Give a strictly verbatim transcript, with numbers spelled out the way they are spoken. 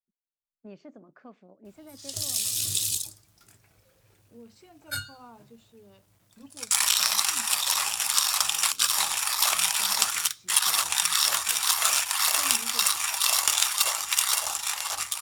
你是怎么克服？你现在接受了吗？我现在的话就是，如果是强性的话，呃，也会嗯相对的接受和工作做。但如果